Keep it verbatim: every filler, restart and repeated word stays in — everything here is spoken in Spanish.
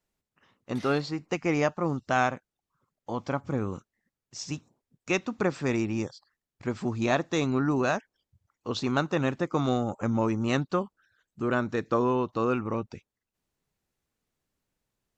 Entonces sí te quería preguntar otra pregunta. Sí, ¿qué tú preferirías? ¿Refugiarte en un lugar o sí mantenerte como en movimiento durante todo, todo el brote?